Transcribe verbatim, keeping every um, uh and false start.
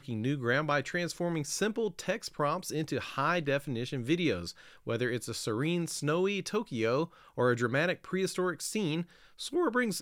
new ground by transforming simple text prompts into high-definition videos. Whether it's a serene, snowy Tokyo or a dramatic prehistoric scene, Sora brings